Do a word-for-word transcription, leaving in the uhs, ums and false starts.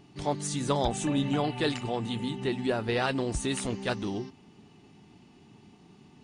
trente-six ans en soulignant quelle grande invite lui avait annoncé son cadeau.